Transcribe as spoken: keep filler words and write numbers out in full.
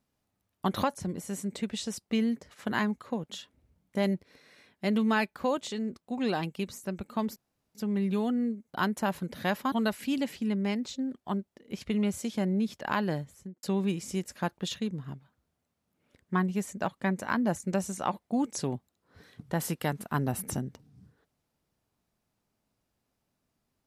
Und trotzdem ist es ein typisches Bild von einem Coach. Denn wenn du mal Coach in Google eingibst, dann bekommst du Millionen Anzahl von Treffern unter viele, viele Menschen. Und ich bin mir sicher, nicht alle sind so, wie ich sie jetzt gerade beschrieben habe. Manche sind auch ganz anders. Und das ist auch gut so, dass sie ganz anders sind.